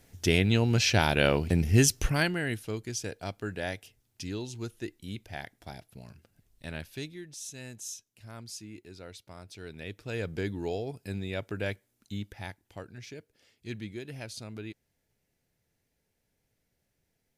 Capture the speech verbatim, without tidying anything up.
Daniel Machado, and his primary focus at Upper Deck deals with the E PAC platform. And I figured since ComC is our sponsor and they play a big role in the Upper Deck E PAC partnership, it'd be good to have somebody